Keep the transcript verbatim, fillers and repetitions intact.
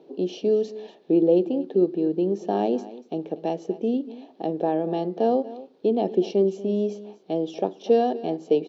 issues relating to building size and capacity, environmental inefficiencies, and structure and safety